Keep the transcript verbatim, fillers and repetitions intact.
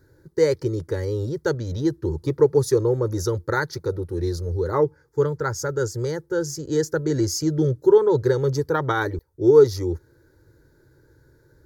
técnica em Itabirito, que proporcionou uma visão prática do turismo rural, foram traçadas metas e estabelecido um cronograma de trabalho. Hoje, o